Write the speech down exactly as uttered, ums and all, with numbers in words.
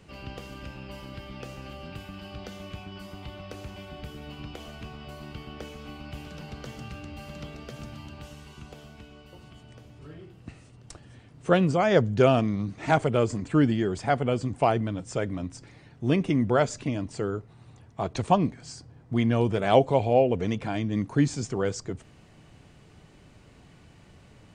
Friends, I have done half a dozen, through the years, half a dozen five-minute segments linking breast cancer uh, to fungus. We know that alcohol of any kind increases the risk of